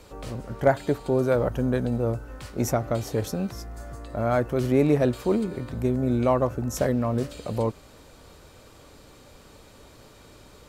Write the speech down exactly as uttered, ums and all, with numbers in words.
um, attractive course I have attended in the ISACA sessions. Uh, it was really helpful. It gave me a lot of inside knowledge about